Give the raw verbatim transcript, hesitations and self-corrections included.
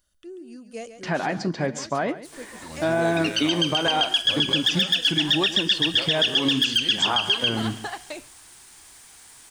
Teil eins und Teil zwei, äh, eben weil er im Prinzip zu den Wurzeln zurückkehrt und ja, ähm,